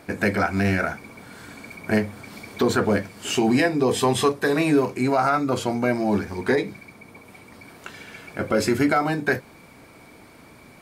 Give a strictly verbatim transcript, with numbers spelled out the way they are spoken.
teclas negras. ¿Eh? Entonces pues subiendo son sostenidos y bajando son bemoles, ¿ok? Específicamente